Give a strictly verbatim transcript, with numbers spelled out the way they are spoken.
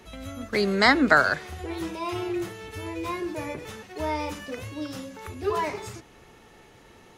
Remember. Remember when we weren't.